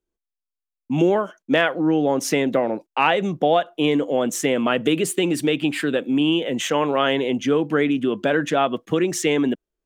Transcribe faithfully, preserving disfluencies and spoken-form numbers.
More Matt Rule on Sam Darnold. I'm bought in on Sam. My biggest thing is making sure that me and Sean Ryan and Joe Brady do a better job of putting Sam in the